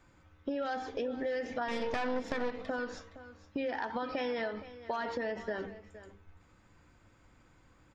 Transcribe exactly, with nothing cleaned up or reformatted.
He was influenced by the Japanese Islamic poets who advocated voluntarism.